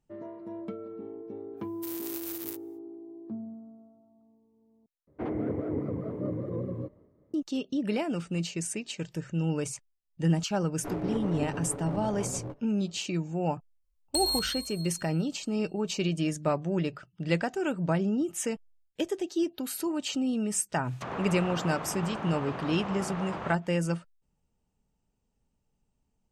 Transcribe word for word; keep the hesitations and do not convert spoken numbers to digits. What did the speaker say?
И, глянув на часы, чертыхнулась. До начала выступления оставалось ничего. Ох уж эти бесконечные очереди из бабулек, для которых больницы – это такие тусовочные места, где можно обсудить новый клей для зубных протезов,